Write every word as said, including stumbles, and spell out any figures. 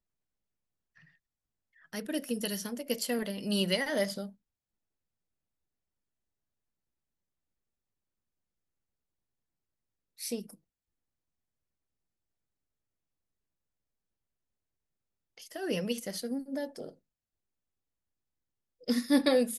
Ay, pero qué interesante, qué chévere. Ni idea de eso. Sí, está bien, viste, eso es un dato.